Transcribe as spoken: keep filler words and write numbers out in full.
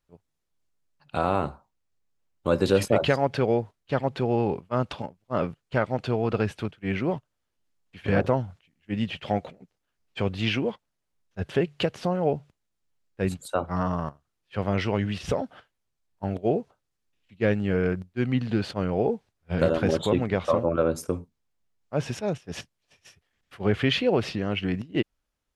Ah, ouais, déjà Tu ça. payes quarante euros, quarante euros, vingt, trente, vingt, quarante euros de resto tous les jours. Tu fais, Ouais. attends, tu- je lui ai dit, tu te rends compte, sur dix jours, ça te fait quatre cents euros. T'as une, C'est ça. un- sur vingt jours, huit cents. En gros, tu gagnes euh, deux mille deux cents euros. Euh, T'as il te la reste quoi, moitié mon qui part garçon? dans le resto. Ah, c'est ça. Il faut réfléchir aussi, hein, je lui ai dit.